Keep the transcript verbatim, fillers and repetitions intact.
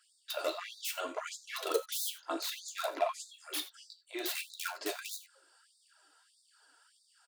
a large number of products and things like that, and using active